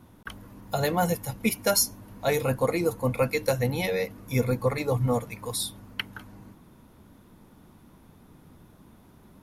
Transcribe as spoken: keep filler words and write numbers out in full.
Además de estas pistas, hay recorridos con raquetas de nieve y recorridos nórdicos.